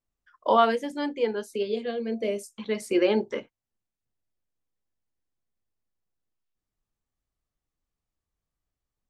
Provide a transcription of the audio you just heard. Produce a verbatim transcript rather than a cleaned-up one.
O a veces no entiendo si ella realmente es residente.